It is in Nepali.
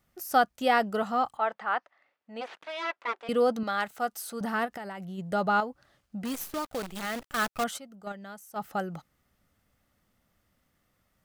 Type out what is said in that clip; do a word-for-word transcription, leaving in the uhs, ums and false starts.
सत्याग्रह अर्थात् निष्क्रिय प्रतिरोधमार्फत सुधारका लागि दबाउ, विश्वको ध्यान आकर्षित गर्न सफल भयो।